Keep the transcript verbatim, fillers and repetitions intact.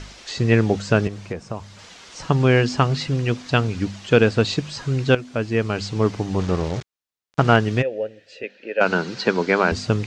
신일 목사님께서 사무엘상 십육 장 육 절에서 십삼 절까지의 말씀을 본문으로 하나님의 원칙이라는 제목의 말씀